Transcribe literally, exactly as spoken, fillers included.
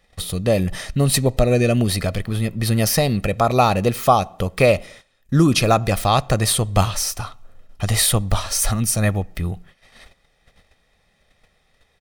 del non si può parlare della musica perché bisogna, bisogna sempre parlare del fatto che lui ce l'abbia fatta, adesso basta, adesso basta, non se ne può più.